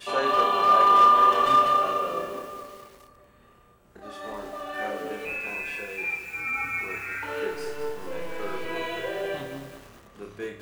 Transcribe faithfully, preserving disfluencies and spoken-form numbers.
Say that the back of the head, uh, I just want to have a different kind of shape where it fits in that curve a little bit. Mm-hmm. The big